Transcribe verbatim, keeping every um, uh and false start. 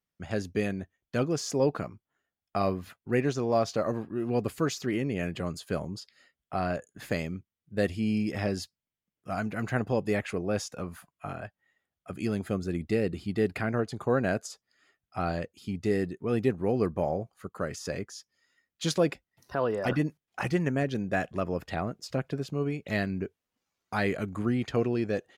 has been Douglas Slocum of Raiders of the Lost Ark, well, the first three Indiana Jones films uh, fame, that he has, I'm I'm trying to pull up the actual list of uh, of Ealing films that he did. He did Kind Hearts and Coronets. Uh, he did, well, he did Rollerball, for Christ's sakes. Just like, hell yeah. I didn't, I didn't imagine that level of talent stuck to this movie. And I agree totally that